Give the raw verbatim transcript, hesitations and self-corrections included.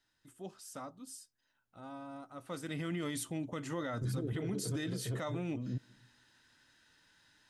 forçados a, a fazerem reuniões com, com advogados, sabe? Porque muitos deles ficavam